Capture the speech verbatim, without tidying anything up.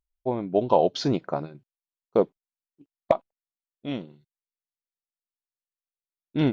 보면 뭔가 없으니까는. 그, 빠, 음, 음,